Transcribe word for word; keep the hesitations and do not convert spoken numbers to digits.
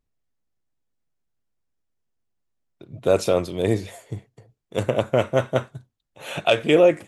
That sounds amazing. I feel like